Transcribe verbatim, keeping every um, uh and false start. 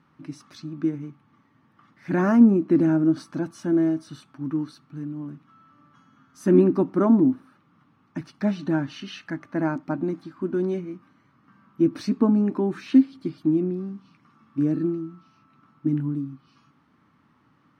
z příběhy. Chrání ty dávno ztracené, co s půdou splynuly. Semínko, promluv, ať každá šiška, která padne tichu do něhy, je připomínkou všech těch němých, věrných, minulých.